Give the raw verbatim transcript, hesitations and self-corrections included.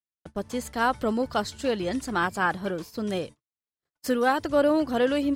पच्चीस का प्रमुख अस्ट्रेलियन समाचारहरू सुन्ने। सुरुवात गरौं घरेलु